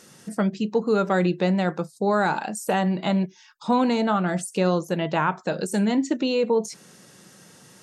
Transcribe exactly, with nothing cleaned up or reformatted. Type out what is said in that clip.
from people who have already been there before us and, and hone in on our skills and adapt those. And then to be able to